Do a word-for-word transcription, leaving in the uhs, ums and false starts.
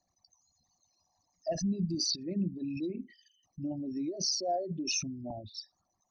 Ad ten-id-isbin belli n umedyaz Saɛid U Cemmus.